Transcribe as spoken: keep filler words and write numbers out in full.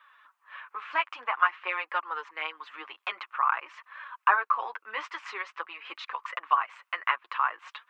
Reflecting that my fairy godmother's name was really Enterprise, I recalled Mister Cyrus W. Hitchcock's advice and advertised.